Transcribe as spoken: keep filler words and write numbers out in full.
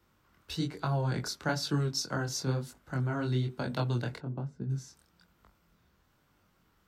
Peak hour express routes are served primarily by double-decker buses.